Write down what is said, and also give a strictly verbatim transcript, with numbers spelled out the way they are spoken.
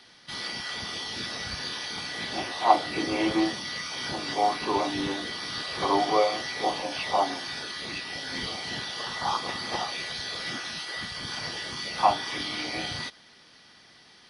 angenehme und wohltuende Ruhe und Entspannung ist angenehme